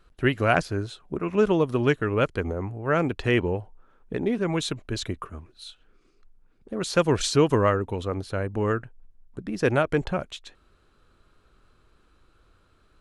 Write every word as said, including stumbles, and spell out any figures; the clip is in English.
Three glasses, with a little of the liquor left in them, were on the table, and near them were some biscuit crumbs. There were several silver articles on the sideboard, but these had not been touched.